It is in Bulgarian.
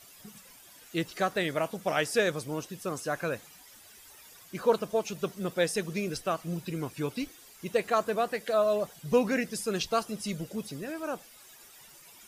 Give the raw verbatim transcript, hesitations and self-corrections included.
И етиката ми, брато, прави се възможностица навсякъде. И хората почват да, на петдесет години да стават мутри мафиоти и те казват, бате, българите са нещастници и бокуци. Не бе, брат.